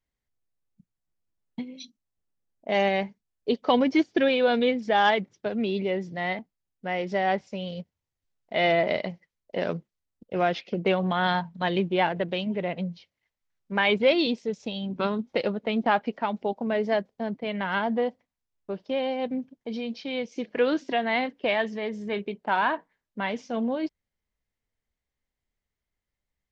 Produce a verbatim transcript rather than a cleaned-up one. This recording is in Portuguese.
É, e como destruiu amizades, famílias, né? Mas é assim, é, eu, eu acho que deu uma, uma aliviada bem grande. Mas é isso, assim, vamos te- eu vou tentar ficar um pouco mais a- antenada, porque a gente se frustra, né? Quer às vezes evitar, mas somos